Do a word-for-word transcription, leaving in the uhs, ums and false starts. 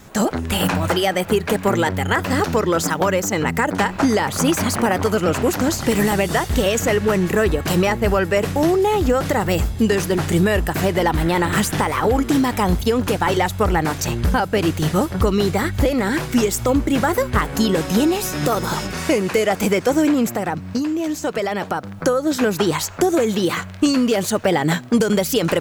Te podría decir que por la terraza, por los sabores en la carta, las risas para todos los gustos, pero la verdad que es el buen rollo que me hace volver una y otra vez, desde el primer café de la mañana hasta la última canción que bailas por la noche. Aperitivo, comida, cena, fiestón privado, aquí lo tienes todo. Entérate de todo en Instagram, Indian Sopelana Pub, todos los días, todo el día. Indian Sopelana, donde siempre